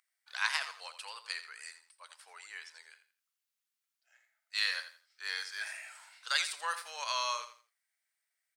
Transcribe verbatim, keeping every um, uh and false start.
I haven't bought toilet paper in fucking four years, nigga. Yeah, yeah. It's, it's, Cause I used to work for uh,